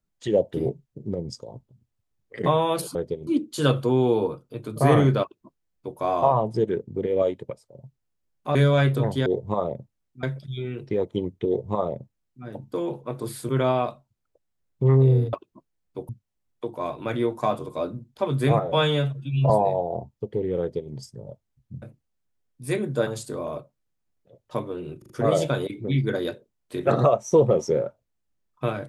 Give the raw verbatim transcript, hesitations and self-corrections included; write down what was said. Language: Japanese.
キだと何ですか？ああ、スイされてる。ッチだと、えっと、ゼはい。ルダとか、ああ、ゼル、ブレワイとかですか？アレワイとティアあと、はい。キンティアキンと、はい。と、あとスプラ、うん。とか、とかマリオカートとか、多分全はい。般やってあますね。あ、一通りやられてるんですね。ゼルダにしては、多分、プレイ時はい。間えぐいぐらいやってる。ああ、そうなんですよ。はい。